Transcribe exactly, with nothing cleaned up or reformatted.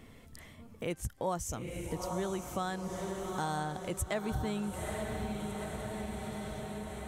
It's awesome. It's really fun. Uh, it's everything